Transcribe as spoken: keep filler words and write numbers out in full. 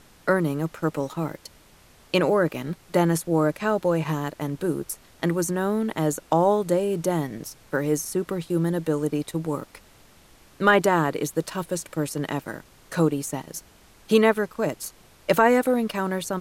earning a Purple Heart. In Oregon, Dennis wore a cowboy hat and boots and was known as All-Day Denz for his superhuman ability to work. "My dad is the toughest person ever," Cody says. "He never quits. If I ever encounter something